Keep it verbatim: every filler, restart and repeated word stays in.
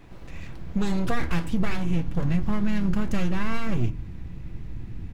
มึงก็อธิบายเหตุผลให้พ่อแม่มึงเข้าใจได้